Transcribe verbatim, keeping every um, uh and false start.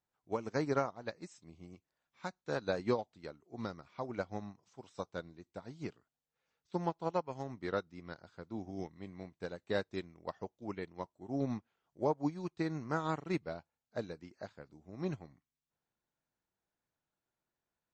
والغير على اسمه حتى لا يعطي الأمم حولهم فرصة للتعيير، ثم طالبهم برد ما أخذوه من ممتلكات وحقول وكروم وبيوت مع الربا الذي أخذوه منهم.